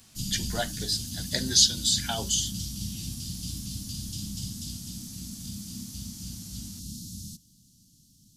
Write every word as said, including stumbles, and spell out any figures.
to breakfast at Anderson's house.